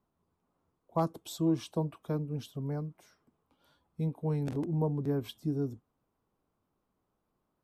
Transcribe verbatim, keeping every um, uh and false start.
Quatro pessoas estão tocando instrumentos, incluindo uma mulher vestida de